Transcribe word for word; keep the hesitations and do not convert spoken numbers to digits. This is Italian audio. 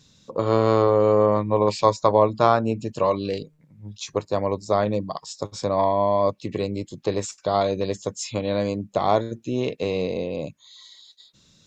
Eh, non lo so, stavolta niente trolley, ci portiamo lo zaino e basta, se no ti prendi tutte le scale delle stazioni a lamentarti e,